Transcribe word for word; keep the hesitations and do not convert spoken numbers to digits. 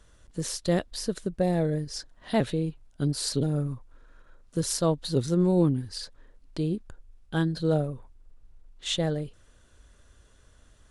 The steps of the bearers, heavy and slow, the sobs of the mourners, deep and low. Shelley.